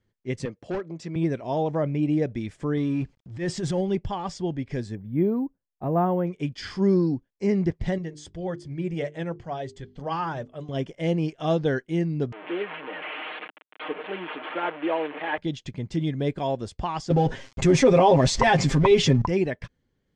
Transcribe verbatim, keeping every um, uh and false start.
It's important to me that all of our media be free. This is only possible because of you allowing a true independent sports media enterprise to thrive unlike any other in the business. So please subscribe to the All In Package to continue to make all this possible, to ensure that all of our stats, information, data,